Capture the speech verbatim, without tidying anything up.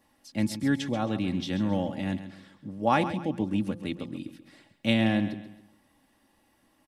and spirituality in general, and why people believe what they believe. And